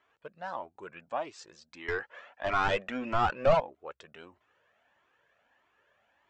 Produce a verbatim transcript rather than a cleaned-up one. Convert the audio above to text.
But now good advice is dear, and I do not know what to do.